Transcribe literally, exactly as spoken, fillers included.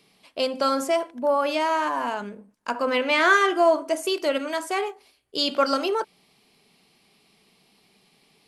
Entonces voy a, a comerme algo, un tecito, verme una serie y por lo mismo